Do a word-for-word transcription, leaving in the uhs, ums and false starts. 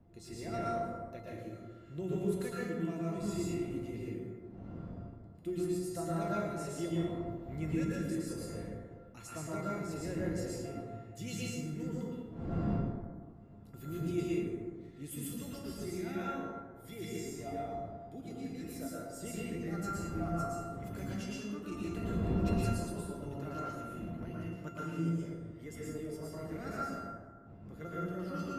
сериалов таких, но выпускать по одной серии в неделю. То есть стандартная схема, не нетфликсовская, а стандартная сериальная схема. десять минут в неделю. И суть в том, что сериал, весь сериал, будет длиться серии пятнадцать-пятнадцать. И в конечном итоге это будет получаться просто полнометражный фильм, понимаете? По длине. Если вы его смотрите раз, по хронометражу,